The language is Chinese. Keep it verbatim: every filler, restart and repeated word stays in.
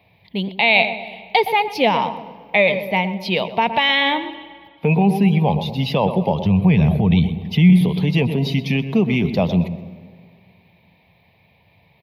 零二二三九二三九八八。本公司以往之绩效不保证未来获利，且与所推荐分析之个别有价证券